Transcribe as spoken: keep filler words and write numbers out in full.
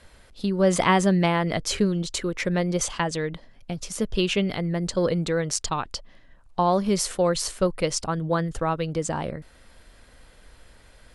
He was as a man attuned to a tremendous hazard, anticipation and mental endurance taut, all his force focused on one throbbing desire.